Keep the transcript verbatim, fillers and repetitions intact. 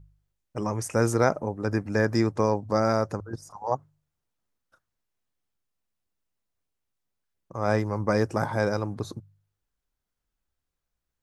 القميص الازرق وبلادي بلادي وطب بقى تمارين الصباح. وايمن بقى يطلع يحيي القلم بص.